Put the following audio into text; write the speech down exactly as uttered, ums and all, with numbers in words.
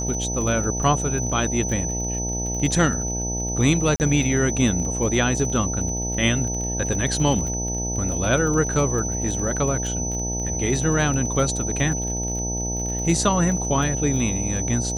which the latter profited by the advantage. He turned, gleamed like a meteor again before the eyes of Duncan, and, at the next moment, when the latter recovered his recollection and gazed around in quest of the captive, he saw him quietly leaning against